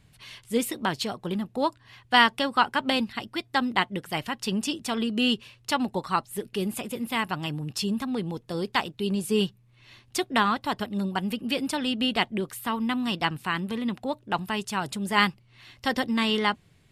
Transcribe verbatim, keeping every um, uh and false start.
dưới sự bảo trợ của Liên Hợp Quốc và kêu gọi các bên hãy quyết tâm đạt được giải pháp chính trị cho Libya trong một cuộc họp dự kiến sẽ diễn ra vào ngày chín tháng mười một tới tại Tunisia. Trước đó, thỏa thuận ngừng bắn vĩnh viễn cho Libya đạt được sau năm ngày đàm phán với Liên Hợp Quốc đóng vai trò trung gian. Thỏa thuận này là